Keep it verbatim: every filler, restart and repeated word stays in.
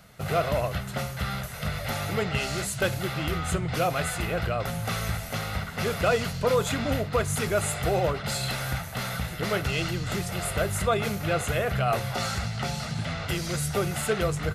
город. Мне не стать любимцем гомосеков, да и, впрочем, упаси Господь. Мне не в жизни стать своим для зэков, и мы сто слезных